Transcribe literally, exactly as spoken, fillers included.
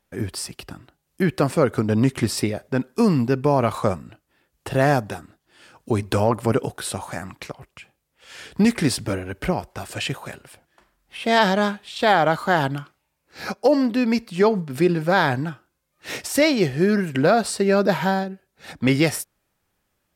utsikten. Utanför kunde Nycklig se den underbara sjön, träden, och idag var det också stjärnklart. Nycklis började prata för sig själv. Kära, kära stjärna, om du mitt jobb vill värna, säg hur löser jag det här med gäst.